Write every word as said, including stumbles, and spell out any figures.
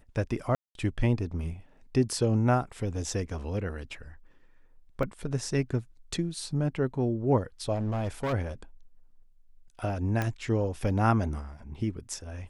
that the artist who painted me did so not for the sake of literature, but for the sake of two symmetrical warts on my forehead. A natural phenomenon, he would say.